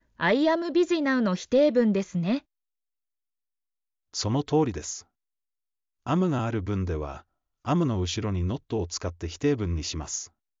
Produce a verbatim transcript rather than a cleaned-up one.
I am busy now の否定文ですね。その通りです。am がある文では、am の後ろに not を使って否定文にします。